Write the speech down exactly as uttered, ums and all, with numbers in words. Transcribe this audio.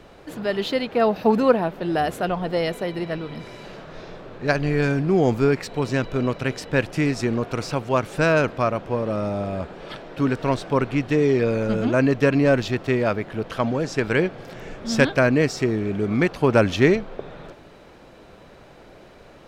بالنسبة للشركة وحضورها في الصالون هذايا سيد رضا اللومي. يعني nous on veut exposer un peu notre expertise et notre savoir-faire par rapport à tous les transports guidés. Euh, mm-hmm. L'année dernière j'étais avec le tramway, c'est vrai. Mm-hmm. Cette année c'est le métro d'Alger.